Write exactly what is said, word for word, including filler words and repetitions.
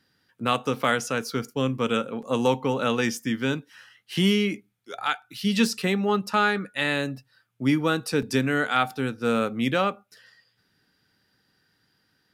not the Fireside Swift one, but a, a local L A Steven. He I, he just came one time and we went to dinner after the meetup.